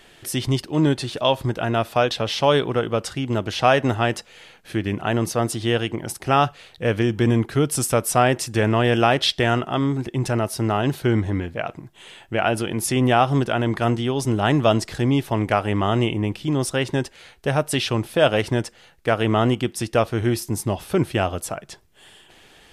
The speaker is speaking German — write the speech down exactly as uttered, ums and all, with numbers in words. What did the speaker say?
sich nicht unnötig auf mit einer falscher Scheu oder übertriebener Bescheidenheit. Für den einundzwanzigjährigen ist klar, er will binnen kürzester Zeit der neue Leitstern am internationalen Filmhimmel werden. Wer also in zehn Jahren mit einem grandiosen Leinwandkrimi von Garimani in den Kinos rechnet, der hat sich schon verrechnet. Garimani gibt sich dafür höchstens noch fünf Jahre Zeit.